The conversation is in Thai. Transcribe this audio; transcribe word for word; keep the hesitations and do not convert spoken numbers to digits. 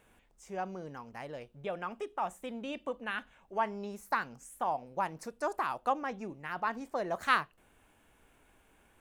เชื่อมือน้องได้เลยเดี๋ยวน้องติดต่อซินดี้ปุ๊บนะวันนี้สั่งสองวันชุดเจ้าสาวก็มาอยู่หน้าบ้านพี่เฟิร์นแล้วค่ะ